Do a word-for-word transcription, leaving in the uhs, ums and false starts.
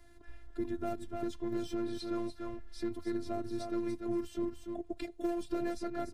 Candidatos para as convenções estão sendo realizados, estão em curso. O que consta nessa carta